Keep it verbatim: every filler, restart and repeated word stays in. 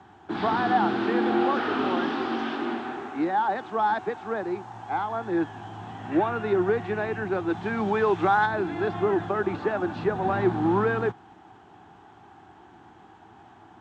Try it out. See if it's working for him. Yeah, it's ripe. It's ready. Alan is one of the originators of the two-wheel drive. This little thirty-seven Chevrolet really